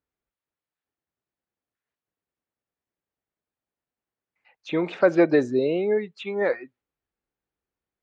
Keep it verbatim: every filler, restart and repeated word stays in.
Tinha um que fazia desenho e tinha